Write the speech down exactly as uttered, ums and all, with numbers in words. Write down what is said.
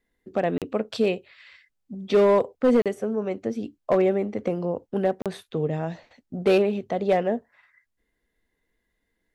para mí, porque yo, pues en estos momentos, y obviamente tengo una postura de vegetariana,